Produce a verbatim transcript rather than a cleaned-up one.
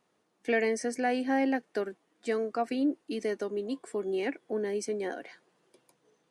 Florence es la hija del actor John Gavin y de Dominique Fournier, una diseñadora.